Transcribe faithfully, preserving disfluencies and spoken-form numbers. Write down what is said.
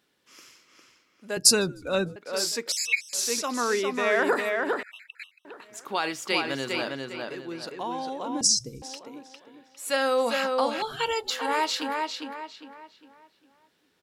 That's a, a, a six, six summary, summary there. there. It's quite a statement, quite a statement isn't, it? isn't it? It was it all was a mistake. mistake. So, so, a lot of trashy, trashy, trashy.